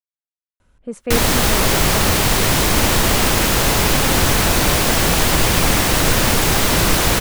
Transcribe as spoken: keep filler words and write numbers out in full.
His face was